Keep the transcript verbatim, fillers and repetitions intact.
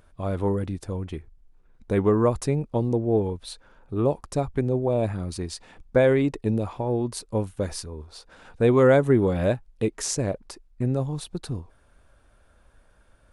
I have already told you. They were rotting on the wharves, locked up in the warehouses, buried in the holds of vessels. They were everywhere except in the hospital.